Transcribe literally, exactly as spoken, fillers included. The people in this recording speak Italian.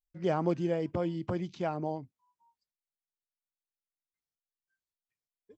Parliamo, direi, poi, poi richiamo.